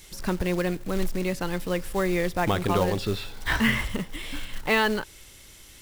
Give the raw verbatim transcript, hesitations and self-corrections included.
company, Women's Media Center, for like four years back My in college. My condolences. And